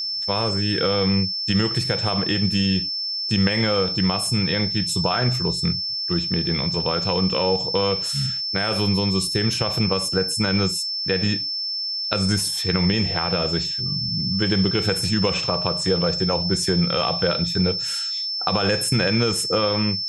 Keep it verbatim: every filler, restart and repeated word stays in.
quasi ähm, die Möglichkeit haben, eben die, die Menge, die Massen irgendwie zu beeinflussen durch Medien und so weiter. Und auch, äh, naja, so, so ein System schaffen, was letzten Endes, ja, die, also dieses Phänomen Herde, also ich will den Begriff jetzt nicht überstrapazieren, weil ich den auch ein bisschen äh, abwertend finde. Aber letzten Endes, ähm,